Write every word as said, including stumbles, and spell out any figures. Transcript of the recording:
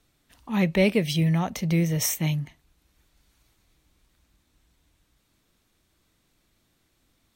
I beg of you not to do this thing.